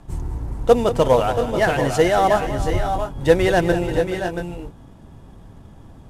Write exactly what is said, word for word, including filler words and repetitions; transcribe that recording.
قمة الروعة، يعني سيارة جميلة من جميلة من